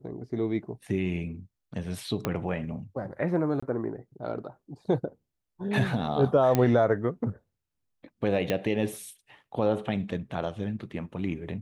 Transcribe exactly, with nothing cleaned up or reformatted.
Venga, sí lo ubico. Sí, ese es súper bueno. Bueno, ese no me lo terminé, la verdad. Estaba muy largo. Pues ahí ya tienes cosas para intentar hacer en tu tiempo libre.